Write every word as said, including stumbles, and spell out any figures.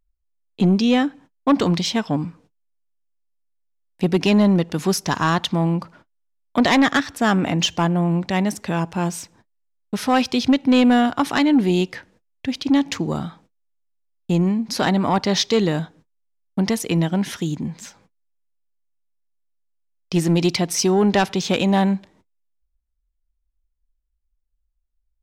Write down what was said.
in dir und um dich herum. Wir beginnen mit bewusster Atmung und einer achtsamen Entspannung deines Körpers, bevor ich dich mitnehme auf einen Weg durch die Natur, hin zu einem Ort der Stille und des inneren Friedens. Diese Meditation darf dich erinnern,